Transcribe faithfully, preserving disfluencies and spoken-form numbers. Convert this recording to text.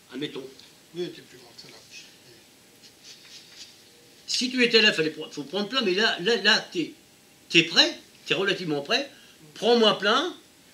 Admettons. Oui, tu es plus grand que ça là. Si tu étais là, il faut prendre plein, mais là, là, là tu es, es prêt, tu es relativement prêt, prends-moi plein,